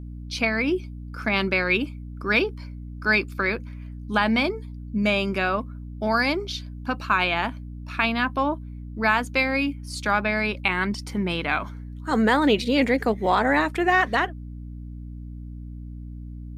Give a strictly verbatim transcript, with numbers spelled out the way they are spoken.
cherry, cranberry, grape, grapefruit, lemon, mango, orange, papaya, pineapple, raspberry, strawberry, and tomato. Wow, Melanie, do you need a drink of water after that? That